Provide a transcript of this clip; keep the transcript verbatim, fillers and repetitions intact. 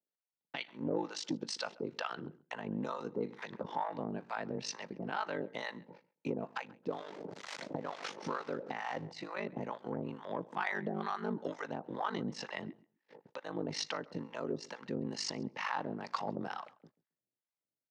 I know the stupid stuff they've done, and I know that they've been called on it by their significant other, and, you know, I don't, I don't further add to it. I don't rain more fire down on them over that one incident. But then when I start to notice them doing the same pattern, I call them out.